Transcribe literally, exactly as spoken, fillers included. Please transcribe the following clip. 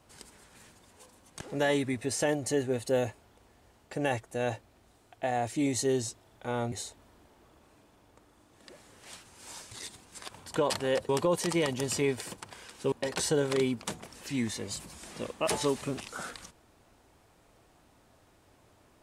And there you'll be presented with the connector, uh, fuses, and it's got the. We'll go to the engine, see if so auxiliary fuses. So that's open.